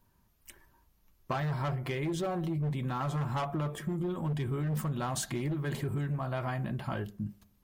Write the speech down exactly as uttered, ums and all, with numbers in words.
Bei Hargeisa liegen die Nasa-Hablood-Hügel und die Höhlen von Lars Geel, welche Höhlenmalereien enthalten.